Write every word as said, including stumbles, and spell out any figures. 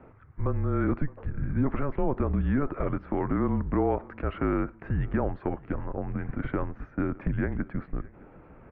Men eh, jag tycker, jag får känslan av att du ändå ger ett ärligt svar. Det är väl bra att kanske tiga om saken om det inte känns eh, tillgängligt just nu.